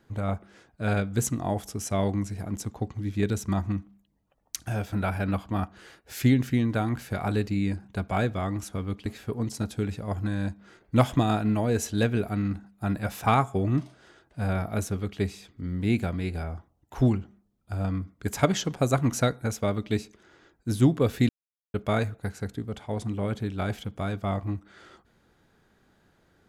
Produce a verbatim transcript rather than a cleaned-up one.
da äh, Wissen aufzusaugen, sich anzugucken, wie wir das machen. Äh, von daher nochmal vielen, vielen Dank für alle, die dabei waren. Es war wirklich für uns natürlich auch eine nochmal ein neues Level an, an Erfahrung. Äh, also wirklich mega, mega cool. Ähm, jetzt habe ich schon ein paar Sachen gesagt. Es war wirklich super viel dabei. Ich habe gesagt, über tausend Leute, die live dabei waren.